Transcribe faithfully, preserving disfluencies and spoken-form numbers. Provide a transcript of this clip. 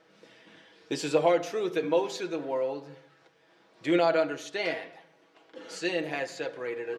This is a hard truth that most of the world do not understand. Sin has separated us